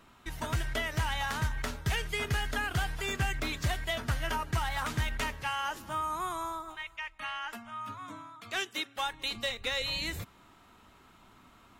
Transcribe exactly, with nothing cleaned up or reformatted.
phone पे लाया कहती मैं ता राती वे डीजे ते भंगड़ा पाया मैं क्या कास दूं मैं क्या कास दूं कहती पार्टी ते गई